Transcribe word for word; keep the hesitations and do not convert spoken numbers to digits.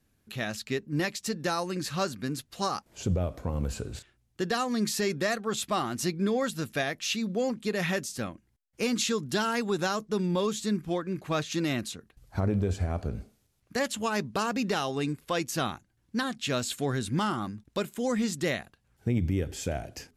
casket next to Dowling's husband's plot. It's about promises. The Dowlings say that response ignores the fact she won't get a headstone, and she'll die without the most important question answered. How did this happen? That's why Bobby Dowling fights on, not just for his mom, but for his dad. I think he'd be upset.